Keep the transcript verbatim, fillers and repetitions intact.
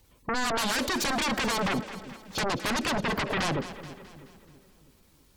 நீ என்னை அழைத்துச் சென்றிருக்க வேண்டும். என்னை தனிக்க விட்டிருக்க கூடாது.